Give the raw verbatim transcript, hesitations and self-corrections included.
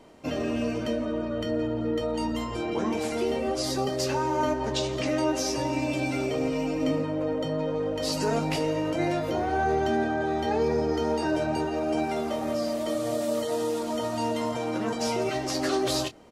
When you feel so tired but you can't sleep, stuck in reverse, and the tears come straight.